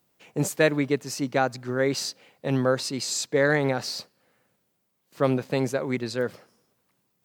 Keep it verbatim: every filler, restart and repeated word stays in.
Instead, we get to see God's grace and mercy sparing us from the things that we deserve.